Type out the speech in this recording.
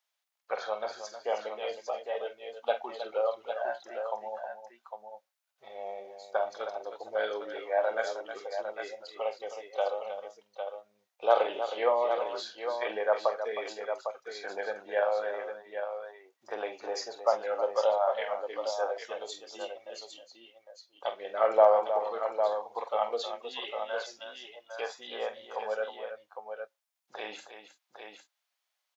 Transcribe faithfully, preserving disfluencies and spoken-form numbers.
personas que han venido de España, la cultura dominante y cómo eh, están tratando como de obligar a las familias para que aceptaron la religión, la religión. Él era parte, él era parte, él era enviado de, enviado de, de la iglesia española para evangelizar a los indígenas. También hablaba un poco de cómo portaban los indígenas, qué hacían y cómo era, y cómo era de, de, de